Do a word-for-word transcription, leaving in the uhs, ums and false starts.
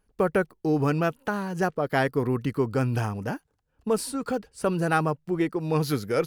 पटक ओभनमा ताजा पकाएको रोटीको गन्ध आउँदा म सुखद सम्झनामा पुगेको महसुस गर्छु।